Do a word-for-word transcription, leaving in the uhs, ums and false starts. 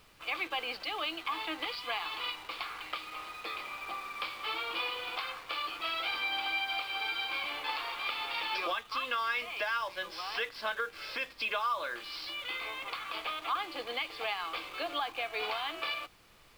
everybody's doing after this round. twenty-nine thousand six hundred fifty dollars. On to the next round. Good luck, everyone.